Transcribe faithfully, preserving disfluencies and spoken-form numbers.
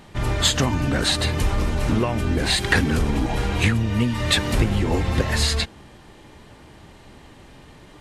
Strongest, longest canoe. You need to be your best.